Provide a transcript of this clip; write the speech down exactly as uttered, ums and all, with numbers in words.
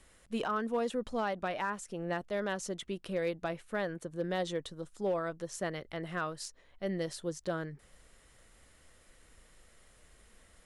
The envoys replied by asking that their message be carried by friends of the measure to the floor of the Senate and House, and this was done.